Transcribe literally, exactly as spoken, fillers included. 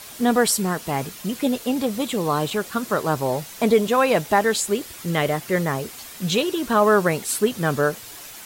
Number Smart Bed, you can individualize your comfort level and enjoy a better sleep night after night. J D Power ranks Sleep Number